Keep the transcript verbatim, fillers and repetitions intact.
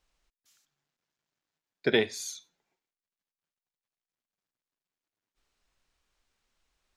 tres